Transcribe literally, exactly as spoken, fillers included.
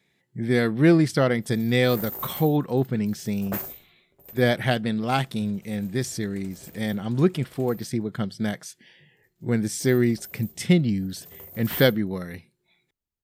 they're really starting to nail the cold opening scene that had been lacking in this series. And I'm looking forward to see what comes next when the series continues in February.